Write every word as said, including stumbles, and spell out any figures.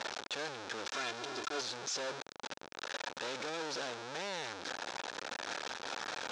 Turning to a friend, the president said, "There goes a man."